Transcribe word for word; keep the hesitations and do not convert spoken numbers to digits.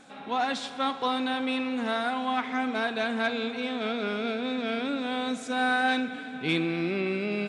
وأشفقن منها وحملها الإنسان إن